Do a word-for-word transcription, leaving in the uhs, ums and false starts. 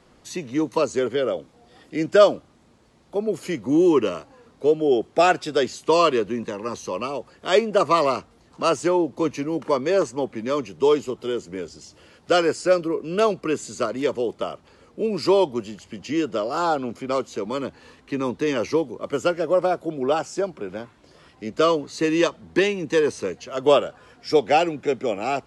conseguiu fazer verão. Então, como figura, como parte da história do Internacional, ainda vai lá. Mas eu continuo com a mesma opinião de dois ou três meses. D'Alessandro não precisaria voltar. Um jogo de despedida lá num final de semana que não tenha jogo, apesar que agora vai acumular sempre, né? Então, seria bem interessante. Agora, jogar um campeonato